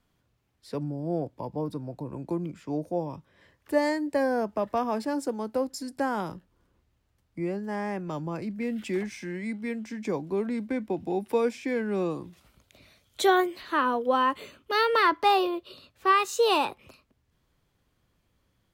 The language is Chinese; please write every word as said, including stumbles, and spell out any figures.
什么？宝宝怎么可能跟你说话？真的，宝宝好像什么都知道。原来妈妈一边节食一边吃巧克力，被宝宝发现了。真好玩，妈妈被发现。